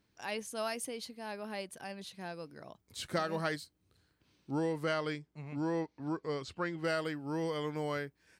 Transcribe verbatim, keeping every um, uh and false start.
I so I say Chicago Heights. I'm a Chicago girl. Chicago mm-hmm. Heights, rural Valley, mm-hmm. rural uh, Spring Valley, rural Illinois.